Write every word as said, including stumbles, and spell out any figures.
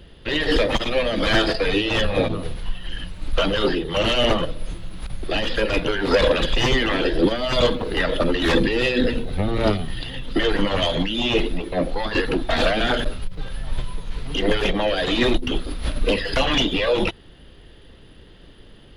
Isso, manda um abraço aí um, para meus irmãos, lá em Senador José Francisco, Arizona, e a família dele, uhum. Meu irmão Almir, de Concórdia do Pará, e meu irmão Ailton, em São Miguel do